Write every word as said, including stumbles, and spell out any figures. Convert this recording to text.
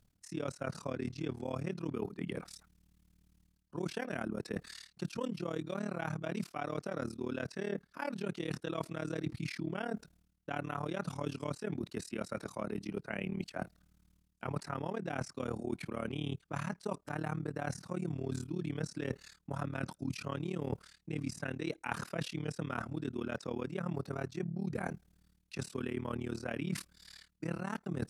سیاست خارجی واحد رو به عهده گرفتن. روشن البته که چون جایگاه رهبری فراتر از دولته، هر جا که اختلاف نظری پیش اومد در نهایت حاج قاسم بود که سیاست خارجی رو تعیین میکرد. اما تمام دستگاه حکمرانی و حتی قلم به دستهای مزدوری مثل محمد قوچانی و نویسنده اخفشی مثل محمود دولت‌آبادی هم متوجه بودند که سلیمانی و ظریف به رغم